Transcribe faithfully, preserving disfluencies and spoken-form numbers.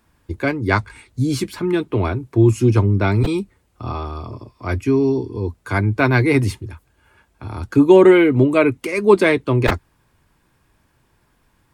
그러니까 약 이십삼 년 동안 보수 정당이 어, 아주 간단하게 해드십니다. 아, 그거를 뭔가를 깨고자 했던 게